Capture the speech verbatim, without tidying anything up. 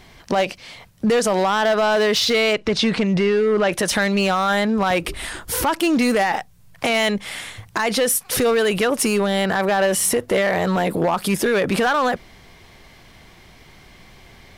Like, there's a lot of other shit that you can do, like, to turn me on. Like, fucking do that. And I just feel really guilty when I've got to sit there and, like, walk you through it, because I don't let